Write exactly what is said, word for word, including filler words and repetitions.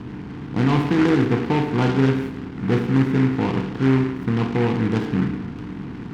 And Australia is the fourth largest destination for a true Singapore investment.